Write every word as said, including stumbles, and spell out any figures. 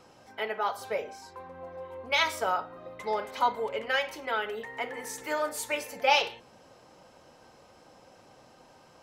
and about space. NASA launched Hubble in nineteen ninety and is still in space today.